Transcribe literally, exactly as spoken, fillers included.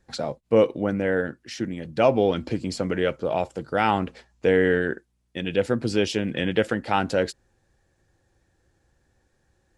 out. But when they're shooting a double and picking somebody up off the ground, they're in a different position, in a different context.